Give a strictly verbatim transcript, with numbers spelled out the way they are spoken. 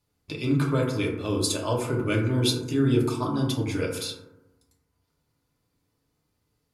to incorrectly oppose to Alfred Wegener's theory of continental drift.